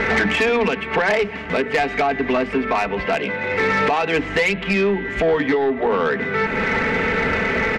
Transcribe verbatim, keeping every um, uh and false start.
Chapter two, let's pray. Let's ask God to bless this Bible study. Father, thank you for your word.